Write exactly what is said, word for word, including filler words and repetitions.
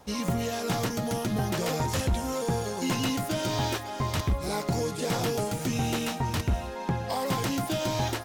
ìfúyà lọ́rùn mọ́ mọ́ngọ́ ṣe dúró. ìfẹ́ làkọjá òfin.